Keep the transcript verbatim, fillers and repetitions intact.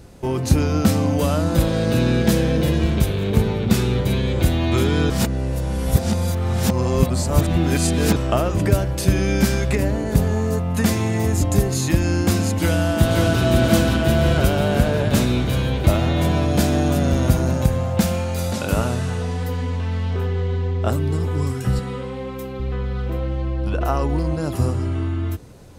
之外，I've got to get these dishes dry. I, I, I'm not worried that I will never